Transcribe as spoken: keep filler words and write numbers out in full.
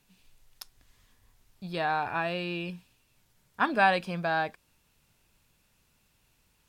yeah, I I'm glad I came back.